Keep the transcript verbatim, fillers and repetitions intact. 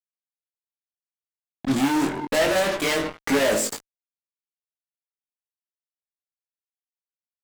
You better get dressed.